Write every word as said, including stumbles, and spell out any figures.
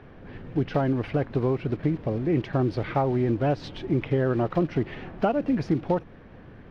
we try and reflect the vote of the people in terms of how we invest in care in our country. That, I think, is important.